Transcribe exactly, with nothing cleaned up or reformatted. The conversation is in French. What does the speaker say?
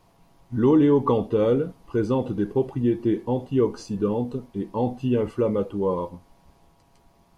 L'oléocanthal présente des propriétés antioxydantes et anti-inflammatoires.